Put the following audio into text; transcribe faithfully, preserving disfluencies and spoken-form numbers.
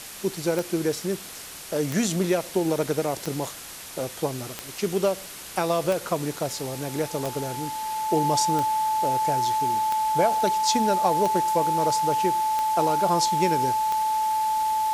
bu ticarət dövriyyəsini yüz milyard dollara qədər artırmaq planlarıdır ki, bu da əlavə kommunikasiyalar, nəqliyyat əlaqələrinin olmasını tərcih edir. Və yaxud da ki, Çinlə Avropa İttifaqının arasındakı əlaqə hansı ki, yenə də